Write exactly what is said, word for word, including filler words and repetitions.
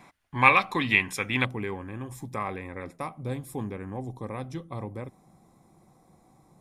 Ma l'accoglienza di Napoleone non fu tale in realtà da infondere nuovo coraggio a Roberto.